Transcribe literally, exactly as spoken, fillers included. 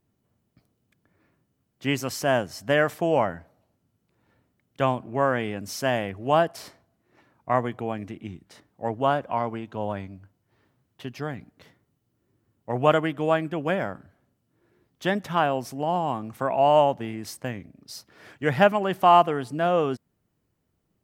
Jesus says, therefore, don't worry and say, what are we going to eat? Or what are we going to drink? Or what are we going to wear? Gentiles long for all these things. Your heavenly Father knows